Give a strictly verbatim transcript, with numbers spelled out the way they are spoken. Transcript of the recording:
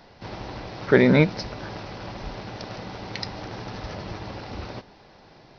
Pretty neat.